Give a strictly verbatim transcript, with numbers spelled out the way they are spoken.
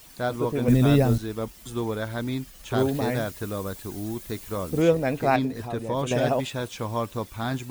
در واقع می‌پردازه و دوباره همین چرخه در تلاوت او تکرار میشه. این اتفاق شاید بیش از چهار تا پنج